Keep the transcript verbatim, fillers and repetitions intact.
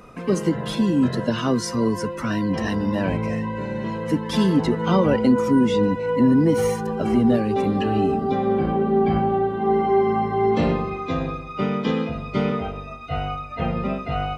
It was the key to the households of primetime America. The key to our inclusion in the myth of the American dream.